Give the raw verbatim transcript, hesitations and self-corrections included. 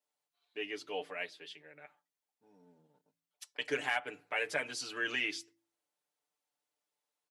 Biggest goal for ice fishing right now. It could happen by the time this is released.